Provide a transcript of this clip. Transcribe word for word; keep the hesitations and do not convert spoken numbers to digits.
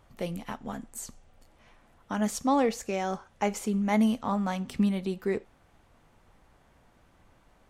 thing at once. On a smaller scale, I've seen many online community groups